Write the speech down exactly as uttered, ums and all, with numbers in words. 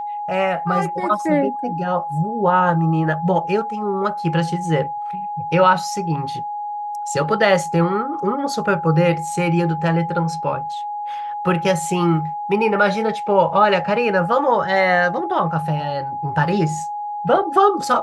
É, mas Ai, nossa, bem perfeito. legal. Voar, menina. Bom, eu tenho um aqui pra te dizer. Eu acho o seguinte: se eu pudesse ter um, um superpoder, seria do teletransporte. Porque assim, menina, imagina, tipo, olha, Karina, vamos, é, vamos tomar um café em Paris? Vamos, vamos, só